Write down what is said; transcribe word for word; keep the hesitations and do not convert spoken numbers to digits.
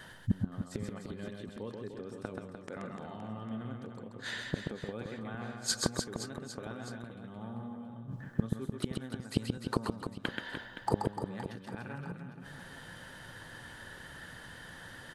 No, sí me imagino el chipotle y todo está bueno, pero no, a mí no me tocó. Me tocó de que más, como que hubo una temporada en la que no, no surtían en las tiendas con, con, con comida chatarra.